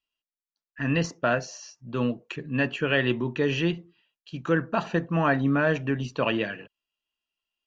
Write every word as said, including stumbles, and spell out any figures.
Un espace, donc, naturel et bocager, qui colle parfaitement à l'image de l'Historial.